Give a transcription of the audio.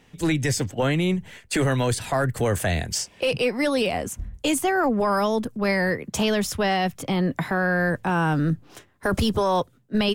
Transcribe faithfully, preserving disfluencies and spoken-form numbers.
deeply disappointing to her most hardcore fans. It, it really is. Is there a world where Taylor Swift and her um, her people may